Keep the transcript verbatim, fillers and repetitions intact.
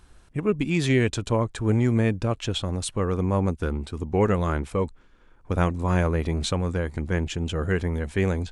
It would be easier to talk to a new-made duchess on the spur of the moment than to the borderline folk, without violating some of their conventions or hurting their feelings.